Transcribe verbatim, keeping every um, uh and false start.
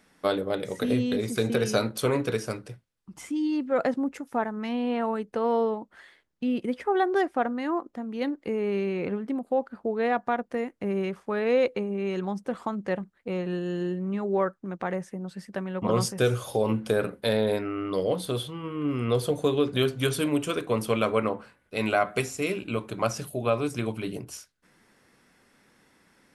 Vale, vale, ok, ok, Sí, sí, está sí. interesante, suena interesante. Sí, pero es mucho farmeo y todo. Y de hecho, hablando de farmeo, también eh, el último juego que jugué aparte eh, fue eh, el Monster Hunter, el New World, me parece. No sé si también lo Monster conoces. Hunter, eh, no, esos son- no son juegos, yo, yo soy mucho de consola, bueno, en la P C lo que más he jugado es League of Legends.